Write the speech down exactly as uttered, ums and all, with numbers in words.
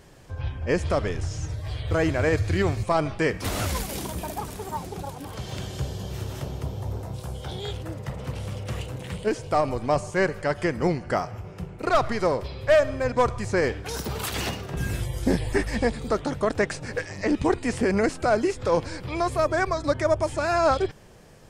Esta vez, reinaré triunfante. Estamos más cerca que nunca. ¡Rápido! ¡En el vórtice! Doctor Cortex, el vórtice no está listo. No sabemos lo que va a pasar.